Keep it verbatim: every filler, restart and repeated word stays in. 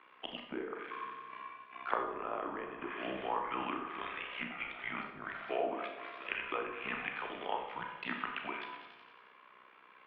there. Carl and I ran into Omar Miller from the Hibbings booth here in Fallbrook and invited him to come along for a different twist.